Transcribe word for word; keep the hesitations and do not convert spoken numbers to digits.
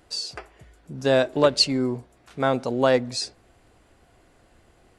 that lets you mount the legs